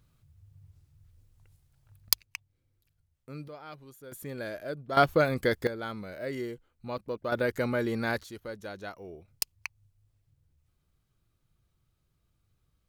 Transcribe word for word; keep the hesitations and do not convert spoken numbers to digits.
Ŋdɔ aʋu sesĩ le egba ƒe ŋkeke la me eye mɔkpɔkpɔ aɖeke meli na tsi ƒe dzadza o.